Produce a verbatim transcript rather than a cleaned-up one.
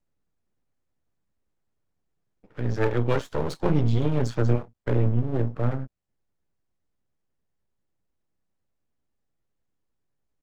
Pois é, eu gosto de dar umas corridinhas, fazer uma academia, pá.